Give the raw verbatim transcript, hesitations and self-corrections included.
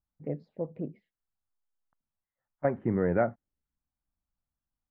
for peace. Thank you, Maria. That's